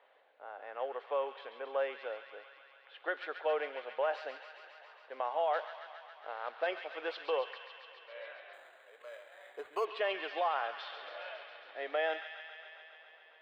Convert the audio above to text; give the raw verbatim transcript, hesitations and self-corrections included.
uh, and older folks and middle age. Uh, the scripture quoting was a blessing to my heart. Uh, I'm thankful for this book. Amen. This book changes lives. Amen.